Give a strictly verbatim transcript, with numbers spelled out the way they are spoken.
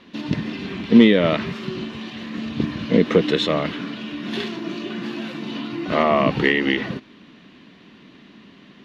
Let me uh let me put this on. Oh baby.